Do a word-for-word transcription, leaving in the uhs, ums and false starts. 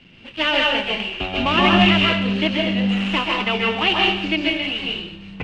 Flowers, Monica lived in a white limousine.